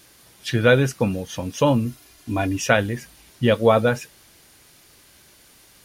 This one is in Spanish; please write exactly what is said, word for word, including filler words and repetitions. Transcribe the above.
Ciudades como Sonsón, Manizales y Aguadas